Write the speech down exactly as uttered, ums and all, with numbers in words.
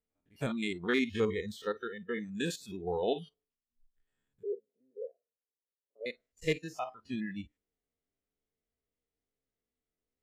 becoming a rage yoga instructor and bringing this to the world, right? Take this opportunity.